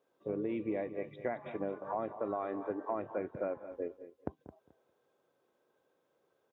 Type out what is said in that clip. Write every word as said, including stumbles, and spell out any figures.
to alleviate the extraction of isolines and isosurfaces.